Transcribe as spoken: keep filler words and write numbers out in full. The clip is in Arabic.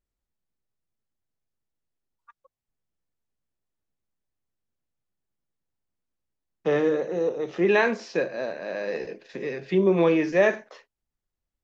آه، آه، فريلانس، آه، آه، في في مميزات